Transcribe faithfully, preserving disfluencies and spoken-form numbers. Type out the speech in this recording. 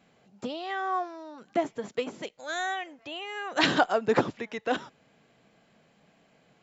Damn, that's the basic one. Damn, I'm the complicator.